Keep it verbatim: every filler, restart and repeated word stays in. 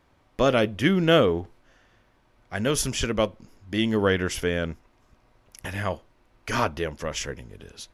But I do know, I know some shit about being a Raiders fan and how goddamn frustrating it is.